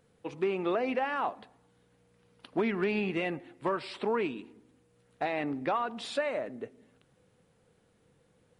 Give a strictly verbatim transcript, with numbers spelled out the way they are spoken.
being laid out. We read in verse three, and God said,